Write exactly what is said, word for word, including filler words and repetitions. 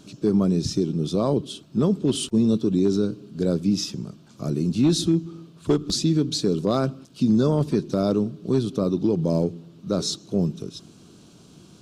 que permaneceram nos autos não possuem natureza gravíssima. Além disso, foi possível observar que não afetaram o resultado global das contas.